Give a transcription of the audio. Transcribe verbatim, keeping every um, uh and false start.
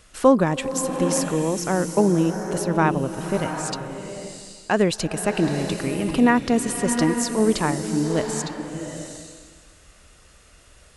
Full graduates of these schools are only the survival of the fittest. Others take a secondary degree and can act as assistants or retire from the list.